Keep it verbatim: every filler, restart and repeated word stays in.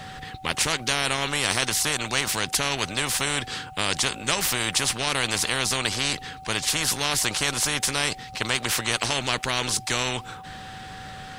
My truck died on me. I had to sit and wait for a tow with new food, uh, ju- no food, just water in this Arizona heat. But a Chiefs loss in Kansas City tonight can make me forget all my problems. Go